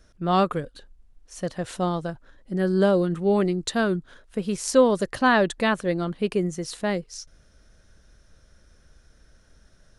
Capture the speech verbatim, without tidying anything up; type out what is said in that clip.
"Margaret," said her father, in a low and warning tone, for he saw the cloud gathering on Higgins's face.